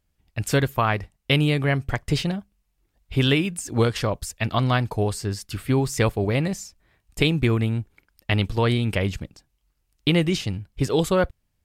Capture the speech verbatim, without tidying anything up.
and certified Enneagram practitioner. He leads workshops and online courses to fuel self-awareness, team building, and employee engagement. In addition, he's also a